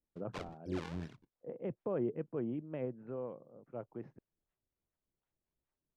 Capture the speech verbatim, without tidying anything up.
da fare, e, e poi, e poi in mezzo, fra queste